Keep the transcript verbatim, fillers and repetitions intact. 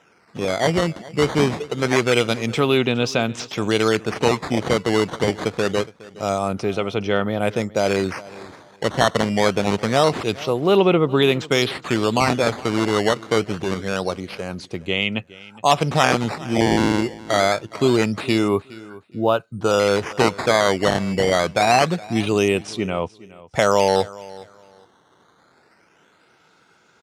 Yeah, I think this is maybe a bit of an interlude in a sense to reiterate the stakes. You said the word stakes a fair bit uh, on today's episode, Jeremy, and I think that is what's happening more than anything else. It's a little bit of a breathing space to remind us, the reader, what Kvothe is doing here and what he stands to gain. Oftentimes we uh, clue into what the stakes are when they are bad. Usually it's, you know, peril,